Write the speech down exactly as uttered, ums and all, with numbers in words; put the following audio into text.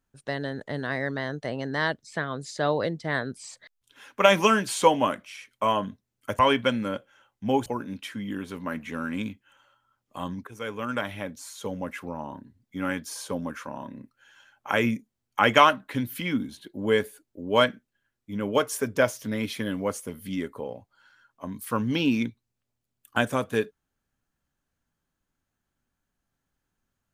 been an, an Ironman thing, and that sounds so intense. But I learned so much. Um, I've probably been the most important two years of my journey, um, because I learned I had so much wrong. You know, I had so much wrong. I I got confused with what, you know, what's the destination and what's the vehicle. Um, for me, I thought that